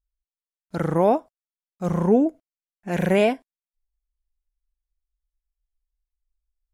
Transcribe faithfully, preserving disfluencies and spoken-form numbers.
ро, ру, ре.